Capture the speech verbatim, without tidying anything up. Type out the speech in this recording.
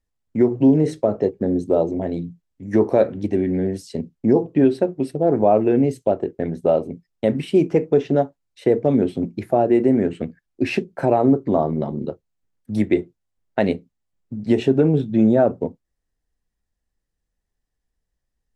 Yokluğunu ispat etmemiz lazım. Hani yoka gidebilmemiz için. Yok diyorsak bu sefer varlığını ispat etmemiz lazım. Yani bir şeyi tek başına şey yapamıyorsun, ifade edemiyorsun. Işık karanlıkla anlamlı gibi. Hani yaşadığımız dünya bu.